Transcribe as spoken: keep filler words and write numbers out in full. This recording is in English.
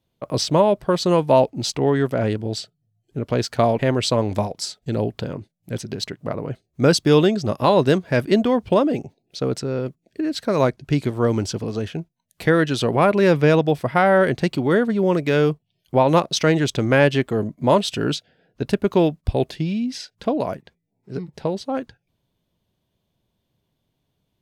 a small personal vault and store your valuables in a place called Hammersong Vaults in Old Town. That's a district, by the way. Most buildings, not all of them, have indoor plumbing, so it's a it's kind of like the peak of Roman civilization. Carriages are widely available for hire and take you wherever you want to go. While not strangers to magic or monsters, the typical Poltees Tollite. Is it Tollsite?